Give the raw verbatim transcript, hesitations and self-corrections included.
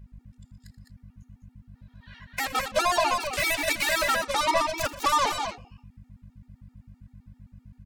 And the wolves came together along the phone.